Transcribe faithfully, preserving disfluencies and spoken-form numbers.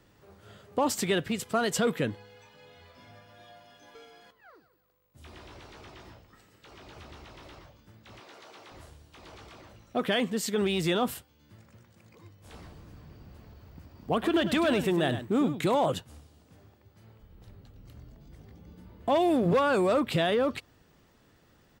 Boss, to get a Pizza Planet token. Okay, this is going to be easy enough. Why couldn't I do anything then? Oh, God. Oh, whoa, okay, okay.